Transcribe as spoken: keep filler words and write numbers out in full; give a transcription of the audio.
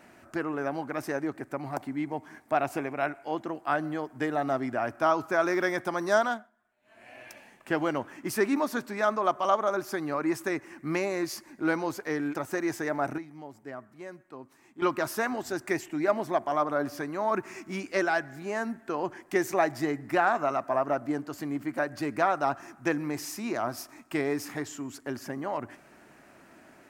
pero le damos gracias a Dios que estamos aquí vivos para celebrar otro año de la Navidad. ¿Está usted alegre en esta mañana? Qué bueno. Y seguimos estudiando la palabra del Señor, y este mes lo hemos, nuestra serie se llama Ritmos de Adviento. Y lo que hacemos es que estudiamos la palabra del Señor, y el Adviento, que es la llegada, la palabra Adviento significa llegada del Mesías, que es Jesús el Señor.